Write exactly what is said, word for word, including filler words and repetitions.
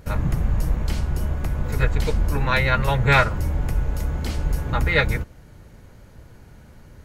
Nah, sudah cukup lumayan longgar, tapi ya gitu.